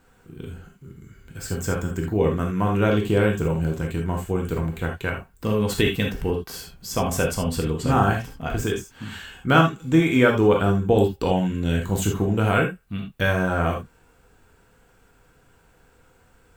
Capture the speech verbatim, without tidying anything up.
jag ska inte säga att det inte går, men man relikerar inte dem helt enkelt. Man får inte dem att kracka. De, de spricker inte på ett samma sätt som cellulosa. Nej, Nej. precis. Mm. Men det är då en bolt-on konstruktion det här. Mm. Eh,